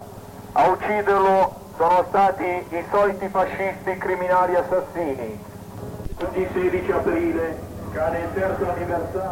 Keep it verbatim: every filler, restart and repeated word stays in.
A ucciderlo sono stati i soliti fascisti criminali assassini. Oggi sedici aprile cade il terzo anniversario.